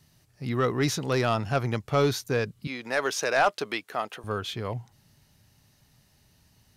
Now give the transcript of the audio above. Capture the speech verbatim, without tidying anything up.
You wrote recently on Huffington Post that you never set out to be controversial.